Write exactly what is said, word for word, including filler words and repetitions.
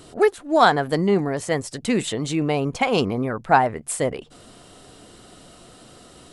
Which one of the numerous institutions you maintain in your private city?